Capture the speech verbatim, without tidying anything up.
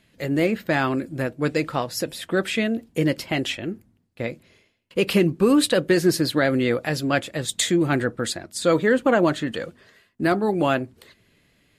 And they found that what they call subscription inattention, okay, it can boost a business's revenue as much as two hundred percent. So here's what I want you to do. Number one,